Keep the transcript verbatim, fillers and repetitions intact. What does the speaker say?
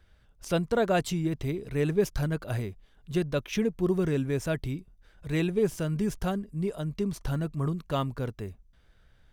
संत्रागाछी येथे रेल्वे स्थानक आहे, जे दक्षिण पूर्व रेल्वेसाठी रेल्वे संधिस्थान नि अंतिम स्थानक म्हणून काम करते.